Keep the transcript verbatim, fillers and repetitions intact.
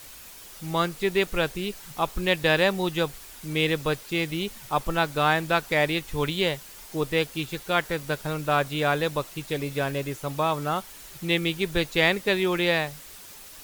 मंच दे प्रति अपने डरै मूजब मेरे बच्चे दी अपना गायन दा करियर छोड़ियै कुतै किश घट्ट दखलअंदाजी आह्‌ले बक्खी चली जाने दी संभावना ने मिगी बेचैन करी ओड़ेआ ऐ।